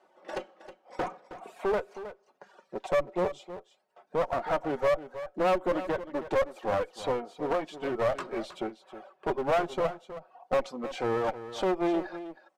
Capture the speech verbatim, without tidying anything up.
flip the templates. Yeah, I'm happy with that. Now I've got to get the depth right. So the way to do that is to put the router onto the material. So the